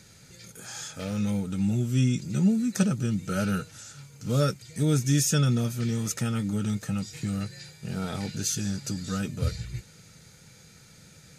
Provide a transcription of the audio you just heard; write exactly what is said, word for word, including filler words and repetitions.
I don't know, the movie, the movie could have been better, but it was decent enough, and it was kind of good and kind of pure. Yeah, I hope the shit isn't too bright, but